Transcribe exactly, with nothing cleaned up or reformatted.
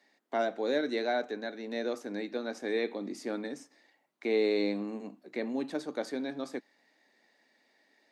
para poder llegar a tener dinero se necesita una serie de condiciones que en, que en muchas ocasiones no se